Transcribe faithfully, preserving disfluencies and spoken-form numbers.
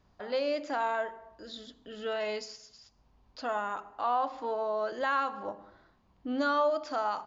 Later rests of love, not